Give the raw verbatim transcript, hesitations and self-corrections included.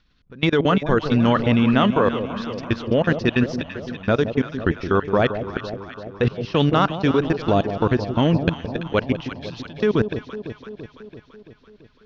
But neither one person nor any number of persons is warranted in saying to another human creature of right choice that he shall not do with his life for his own benefit what he chooses to do with it.